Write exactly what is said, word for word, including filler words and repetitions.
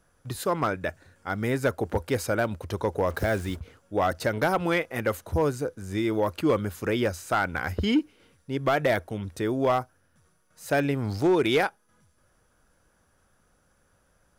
Abdulswamad ameweza kupokea salamu kutoka kwa wakazi wa Changamwe and of course zi wakiwa wamefurahia sana. Hii ni baada ya kumteua Salim Mvurya